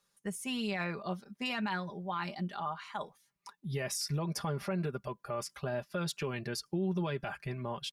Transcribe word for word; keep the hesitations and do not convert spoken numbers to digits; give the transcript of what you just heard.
the C E O of V M L Y and R Health. Yes, long-time friend of the podcast, Claire first joined us all the way back in March